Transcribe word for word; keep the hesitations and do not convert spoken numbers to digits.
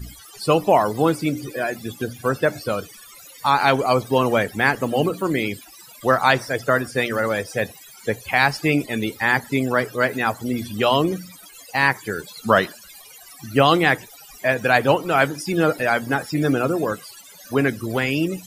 so far, we've only seen uh, just this first episode. I, I, I was blown away. Matt, the moment for me where I, I started saying it right away, I said the casting and the acting right right now from these young actors, right? Young actors uh, that I don't know. I haven't seen. Uh, I've not seen them in other works. When Egwene